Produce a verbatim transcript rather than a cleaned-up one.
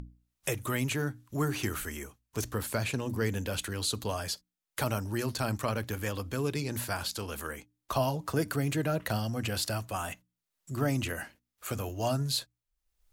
At Grainger, we're here for you with professional-grade industrial supplies. Count on real-time product availability and fast delivery. Call, click Grainger dot com, or just stop by. Grainger, for the ones